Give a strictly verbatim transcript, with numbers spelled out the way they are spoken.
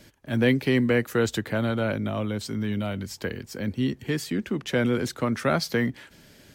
and then came back first to Canada and now lives in the United States. And he his YouTube channel is contrasting